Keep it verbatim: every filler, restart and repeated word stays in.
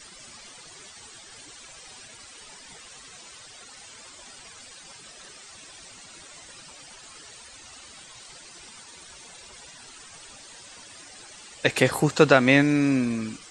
Es que justo también